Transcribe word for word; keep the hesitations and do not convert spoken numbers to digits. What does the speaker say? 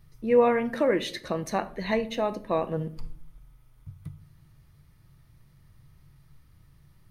You are encouraged to contact the H R department.